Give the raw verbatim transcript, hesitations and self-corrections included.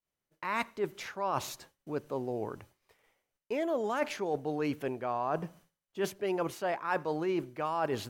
active trust with the Lord. Intellectual belief in God, just being able to say, I believe God is